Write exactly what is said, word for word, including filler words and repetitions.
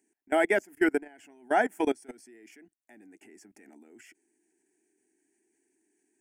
Now, I guess if you're the National Rifle Association, and in the case of Dana Loesch,